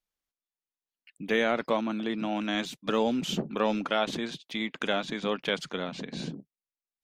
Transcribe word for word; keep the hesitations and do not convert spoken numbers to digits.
They are commonly known as bromes, brome grasses, cheat grasses or chess grasses.